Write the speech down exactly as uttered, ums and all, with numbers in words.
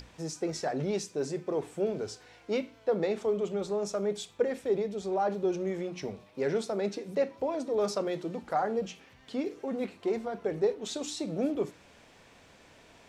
existencialistas e profundas, e também foi um dos meus lançamentos preferidos lá de dois mil e vinte e um. E é justamente depois do lançamento do Carnage que o Nick Cave vai perder o seu segundo